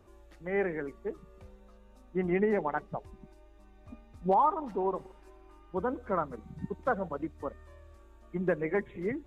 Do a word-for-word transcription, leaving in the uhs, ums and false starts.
நேயர்களுக்கு என் இனிய வணக்கம். வாரந்தோறும் புதன்கிழமை புத்தக மதிப்புரை இந்த நிகழ்ச்சியில்